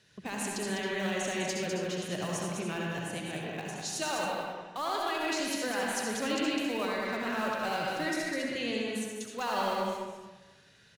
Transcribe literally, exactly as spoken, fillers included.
passage, and then I realized I had two other wishes that also came out of that same Bible passage. So, all of my wishes for us for twenty twenty-four come out of First Corinthians twelve,